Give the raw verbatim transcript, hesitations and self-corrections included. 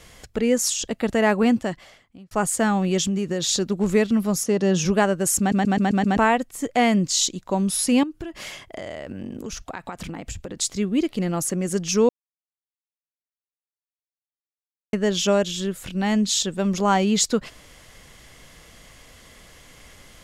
de preços. A carteira aguenta? A inflação e as medidas do governo vão ser a jogada da semana. Parte antes e, como sempre, uh, os, há quatro naipes para distribuir aqui na nossa mesa de jogo. Jorge Fernandes, vamos lá a isto.